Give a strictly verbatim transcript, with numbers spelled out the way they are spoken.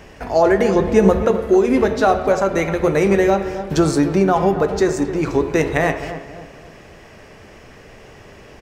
Already होती है, मतलब कोई भी बच्चा आपको ऐसा देखने को नहीं मिलेगा जो जिद्दी ना हो। बच्चे जिद्दी होते हैं।